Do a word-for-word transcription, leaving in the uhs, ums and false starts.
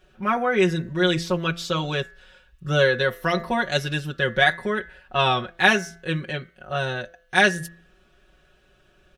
My worry isn't really so much so with their their front court as it is with their back court. Um, as uh, as